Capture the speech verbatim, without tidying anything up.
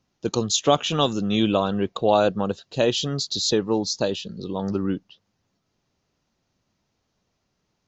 The construction of the new line required modifications to several stations along the route.